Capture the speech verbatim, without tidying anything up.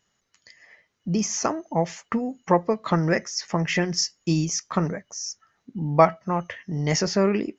The sum of two proper convex functions is convex, but not necessarily